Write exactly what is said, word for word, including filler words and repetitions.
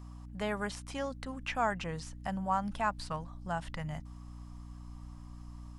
There were still two charges and one capsule left in it.